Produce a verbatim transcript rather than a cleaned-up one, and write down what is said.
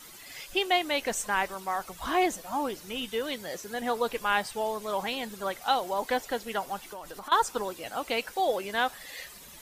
He may make a snide remark of, why is it always me doing this? And then he'll look at my swollen little hands and be like, oh, well, that's because we don't want you going to the hospital again. Okay, cool, you know?